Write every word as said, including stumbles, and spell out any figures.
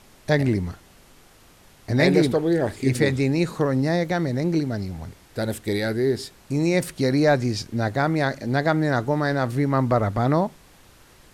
Έγκλημα. έγκλημα. Η φετινή χρονιά έκαμε έγκλημα η Ομόνη. Ήταν ευκαιρία της. Είναι η ευκαιρία της να κάνει, να κάνει ακόμα ένα βήμα παραπάνω